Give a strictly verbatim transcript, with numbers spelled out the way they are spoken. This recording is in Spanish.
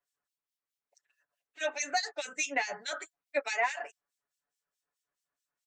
Pero pues da la consigna, no te tienes que parar.